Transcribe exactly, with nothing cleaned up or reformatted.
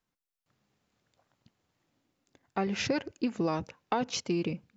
алишер и влад а четыре